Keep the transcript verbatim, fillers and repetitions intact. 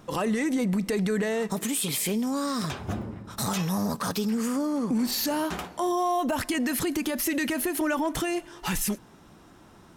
Râlez, vieille bouteille de lait. En plus, il fait noir. Oh non, encore des nouveaux. Où ça? Oh, barquettes de frites et capsules de café font leur entrée. Ah, sont